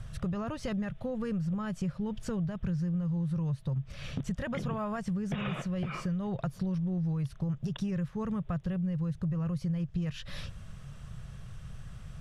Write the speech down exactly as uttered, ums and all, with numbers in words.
У Беларусі абмяркоўваем змаці хлопцаў да прызыўнага ўзросту. Ці трэба спрабаваць вызваліць сваіх сыноў ад службы ў войску? Якія рэформы патрэбныя войску Беларусі найперш?